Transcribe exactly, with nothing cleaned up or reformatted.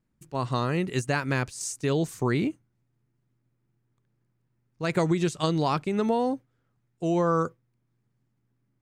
behind, is that map still free? Like, are we just unlocking them all? Or